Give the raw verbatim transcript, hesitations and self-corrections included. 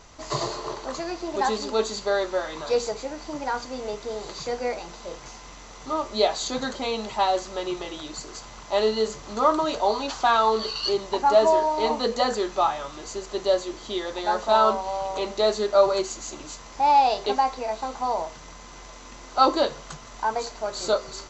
Well, Sugar King can which also is be, which is very very nice. Jason, Sugar King can also be making sugar and cakes. No, yes, sugarcane has many many uses, and it is normally only found in the desert. In the desert biome. This is the desert here. They are found coal. in desert oases. Hey, come if, back here. I found coal. Oh, good. I'll make torches. So,